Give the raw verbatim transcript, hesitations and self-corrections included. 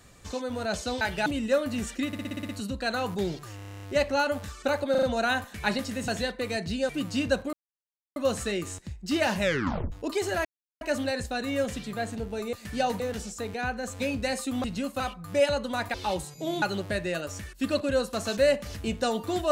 Comemoração a um milhão de inscritos do canal Boom. E é claro, para comemorar, a gente decide fazer a pegadinha pedida por vocês. Diarreia. O que será que as mulheres fariam se estivessem no banheiro e alguém sossegadas, quem desse uma pediu foi a bela do macaco aos um no pé delas? Ficou curioso para saber? Então com